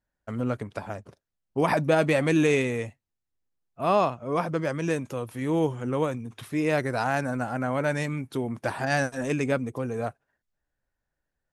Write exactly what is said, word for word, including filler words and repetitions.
اعمل لك امتحان. واحد بقى بيعمل لي اه واحد بقى بيعمل لي انترفيو، اللي هو انتوا في ايه يا جدعان؟ انا انا ولا نمت وامتحان، انا ايه اللي جابني كل ده؟